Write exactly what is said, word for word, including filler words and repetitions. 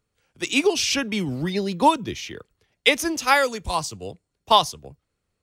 The Eagles should be really good this year. It's entirely possible, possible,